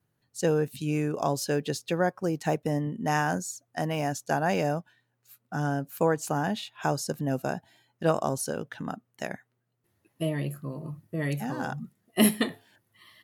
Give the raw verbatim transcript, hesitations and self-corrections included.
So if you also just directly type in nas, N-A-S dot I-O uh, forward slash House of Nova, it'll also come up there. Very cool. Very yeah. cool.